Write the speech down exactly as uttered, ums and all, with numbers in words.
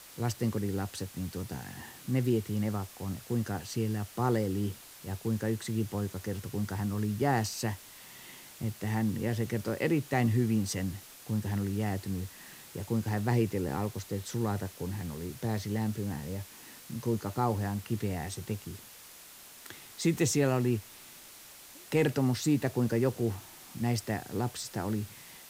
lastenkodin lapset, niin tuota, ne vietiin evakkoon, kuinka siellä paleli ja kuinka yksikin poika kertoi, kuinka hän oli jäässä. Että hän, ja se kertoi erittäin hyvin sen, kuinka hän oli jäätynyt ja kuinka hän vähitellen alkoi sitten sulata, kun hän oli, pääsi lämpimään ja kuinka kauhean kipeää se teki. Sitten siellä oli kertomus siitä, kuinka joku näistä lapsista oli